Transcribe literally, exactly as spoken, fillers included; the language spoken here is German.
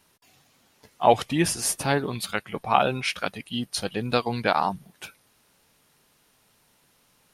Auch dies ist Teil unserer globalen Strategie zur Linderung der Armut.